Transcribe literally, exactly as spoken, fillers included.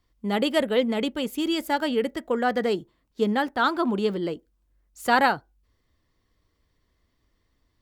நடிகர்கள் நடிப்பை சீரியஸாக எடுத்துக் கொள்ளாததை என்னால் தாங்க முடியவில்லை. சாரா!